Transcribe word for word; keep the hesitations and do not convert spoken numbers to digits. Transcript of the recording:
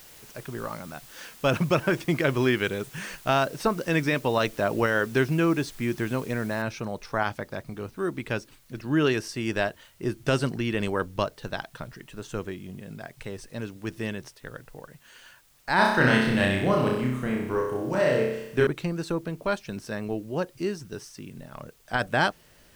I could be wrong on that, but but I think I believe it is. Uh, some, an example like that where there's no dispute, there's no international traffic that can go through because it's really a sea that is, doesn't lead anywhere but to that country, to the Soviet Union in that case, and is within its territory. After nineteen ninety-one, when Ukraine broke away, there became this open question saying, well, what is this sea now? At that